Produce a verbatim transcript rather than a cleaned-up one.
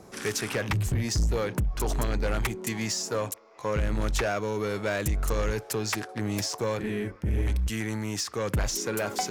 به چکرلیک فریستایل تخمه دارم هیت دیویستا کار ما جوابه ولی کار تو زیقی میسکال گیری میسکال بست لفظ